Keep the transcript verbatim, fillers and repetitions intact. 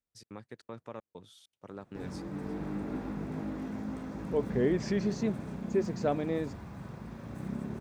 Sí, más que todo es para los, para las universidades. Ok, sí, sí, sí. Sí, ese examen es